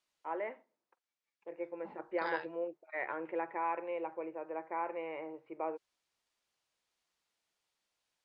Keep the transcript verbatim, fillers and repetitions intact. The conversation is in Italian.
Ale? Perché come sappiamo Eh, comunque anche la carne, la qualità della carne eh, si basa